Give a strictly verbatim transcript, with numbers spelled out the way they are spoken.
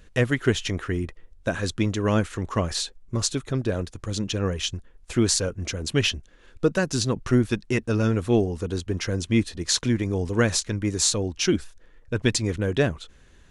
Every Christian creed that has been derived from Christ must have come down to the present generation through a certain transmission, but that does not prove that it alone of all that has been transmuted, excluding all the rest, can be the sole truth, admitting of no doubt.